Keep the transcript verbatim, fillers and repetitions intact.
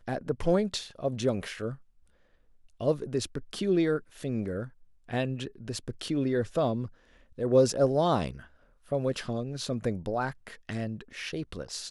At the point of juncture of this peculiar finger and this peculiar thumb, there was a line from which hung something black and shapeless,